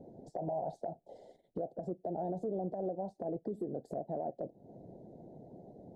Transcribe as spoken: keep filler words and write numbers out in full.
maassa, jotka sitten aina silloin tällöin vastaili kysymykseen, että he laittoivat